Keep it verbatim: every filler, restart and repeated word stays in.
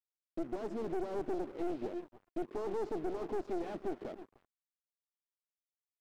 the gradual development of Asia, the progress of democracy in Africa,